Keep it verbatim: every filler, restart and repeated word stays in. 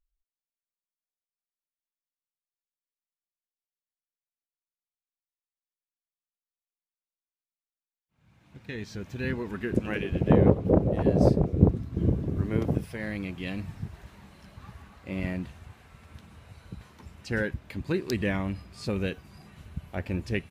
Okay, so today what we're getting ready to do is remove the fairing again and tear it completely down so that I can take